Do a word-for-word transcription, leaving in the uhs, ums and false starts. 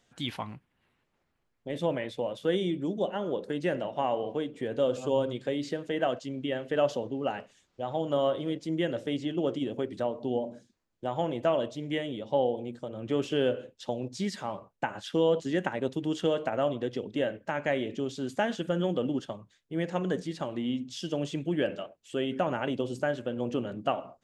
地方。没错没错，所以如果按我推荐的话，我会觉得说你可以先飞到金边，飞到首都来，然后呢，因为金边的飞机落地的会比较多，然后你到了金边以后，你可能就是从机场打车，直接打一个突突车打到你的酒店，大概也就是三十分钟的路程，因为他们的机场离市中心不远的，所以到哪里都是三十分钟就能到。